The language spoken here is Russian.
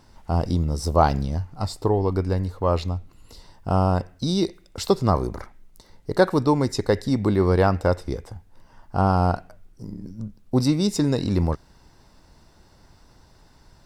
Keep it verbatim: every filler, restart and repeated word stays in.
а именно звание астролога для них важно, а, и что-то на выбор. И как вы думаете, какие были варианты ответа? А, удивительно или может